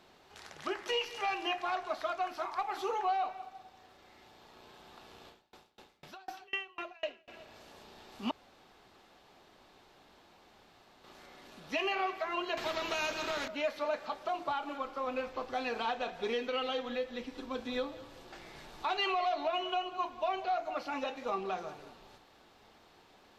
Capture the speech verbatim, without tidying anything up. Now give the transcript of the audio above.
British र नेपालको सदन अब सुरु भयो, जसले मलाई जेनरल काउन्सिलले पदमबहादुर र देशलाई खत्तम पार्नुपर्छ भनेर तत्कालीन राजा वीरेन्द्रलाई उसले लिखित रूपमा दियो। अनि मलाई लन्डनको बन्टरकोमा साङ्घातिक हमला गर्यो।